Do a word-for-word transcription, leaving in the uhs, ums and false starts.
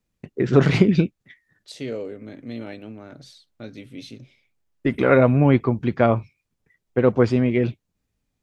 Es horrible. Sí, obvio, me, me imagino más, más difícil. Sí, claro, era muy complicado. Pero pues sí, Miguel.